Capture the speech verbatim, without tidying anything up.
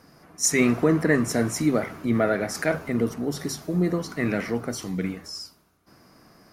Se encuentra en Zanzíbar y Madagascar en los bosques húmedos en las rocas sombrías.